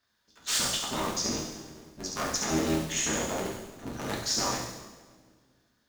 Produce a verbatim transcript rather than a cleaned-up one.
Such quality is vitality Sherbo from Alexei.